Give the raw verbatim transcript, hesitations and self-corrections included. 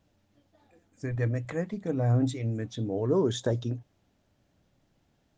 The Democratic Alliance in Mtshimolo is taking